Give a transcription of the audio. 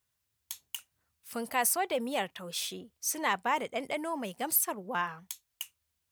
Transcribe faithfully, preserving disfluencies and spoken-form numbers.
Funkaso da miyar taushe suna ba da ɗanɗano mai gamsarwa.